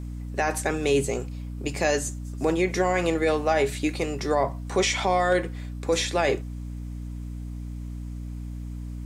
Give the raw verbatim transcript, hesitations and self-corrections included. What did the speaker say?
That's amazing, because when you're drawing in real life, you can draw push hard, push light.